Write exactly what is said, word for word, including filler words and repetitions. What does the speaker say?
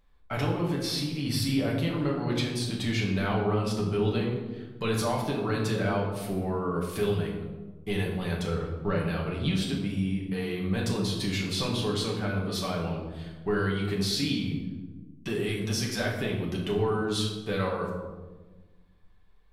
I don't know if it's C D C. I can't remember which institution now runs the building, but it's often rented out for filming in Atlanta right now. But it used to be a mental institution of some sort, some kind of asylum, where you can see the, this exact thing with the doors that are